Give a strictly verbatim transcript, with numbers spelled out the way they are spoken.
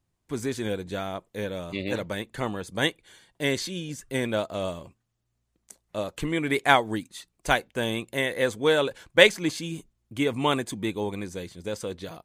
position at a job at a mm-hmm. at a bank, Commerce Bank, and she's in a, a, a community outreach type thing, and as well, basically she give money to big organizations. That's her job.